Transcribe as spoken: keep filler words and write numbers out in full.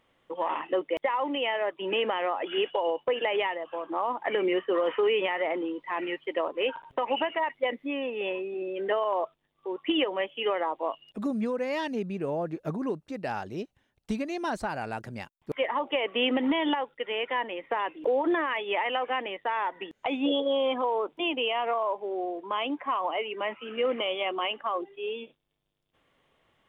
ဟိုလုပ်တယ်ကျောင်းတွေကတော့ဒီနေ့မှာတော့အရေးပေါ်ပိတ်လိုက်ရတယ်ပေါ့နော်အဲ့လိုမျိုးဆိုတော့စိုးရင်ရတဲ့အနေအထားမျိုးဖြစ်တော့လေဆိုဟိုဘက်ကပြန်ပြည့်ရင်တော့ဟိုထိရုံပဲရှိတော့တာပေါ့အခုမျိုးတွေကနေပြီးတော့အခုလိုပြစ်တာလေဒီကနေ့မှစတာလားခင်ဗျဟုတ်ကဲ့ဒီမနေ့လောက်ကတည်းကနေစပြီ၉နာရီအဲ့လောက်ကနေစပြီအရင်ဟိုနေ့တွေကတော့ဟိုမိုင်းခေါင်အဲ့ဒီမန်စီမျိုးနယ်ရဲ့မိုင်းခေါင်ကြီး